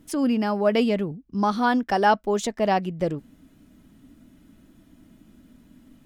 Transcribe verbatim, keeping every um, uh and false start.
ಮೈಸೂರಿನ ಒಡೆಯರು ಮಹಾನ್ ಕಲಾಪೋಷಕರಾಗಿದ್ದರು.